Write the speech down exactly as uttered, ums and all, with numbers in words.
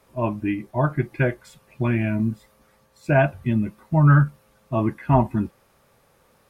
of the architect's plans sat in the corner of the conference room.